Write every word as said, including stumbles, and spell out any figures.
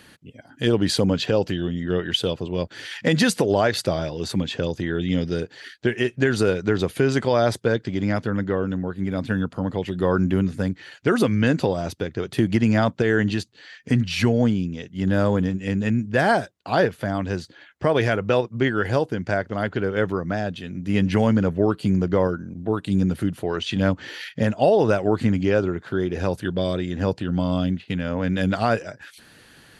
Yeah, it'll be so much healthier when you grow it yourself as well. And just the lifestyle is so much healthier. You know, the there it, there's a there's a physical aspect to getting out there in the garden and working, getting out there in your permaculture garden, doing the thing. There's a mental aspect of it too, getting out there and just enjoying it, you know, and and and, and that I have found has probably had a be- bigger health impact than I could have ever imagined. The enjoyment of working the garden, working in the food forest, you know, and all of that working together to create a healthier body and healthier mind, you know, and and I